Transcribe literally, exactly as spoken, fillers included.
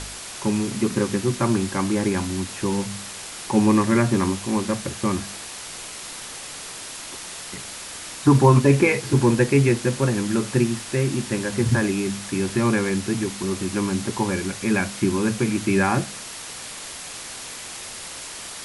Como yo creo que eso también cambiaría mucho cómo nos relacionamos con otras personas. Suponte que, suponte que yo esté, por ejemplo, triste y tenga que salir, si yo sea un evento, yo puedo simplemente coger el, el archivo de felicidad